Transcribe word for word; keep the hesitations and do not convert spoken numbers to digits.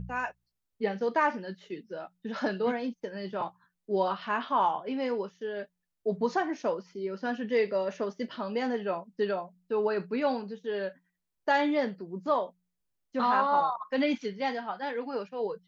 大演奏大型的曲子，就是很多人一起的那种。我还好，因为我是我不算是首席，我算是这个首席旁边的这种这种，就我也不用就是担任独奏，就还好，哦、跟着一起这样就好。但是如果有时候我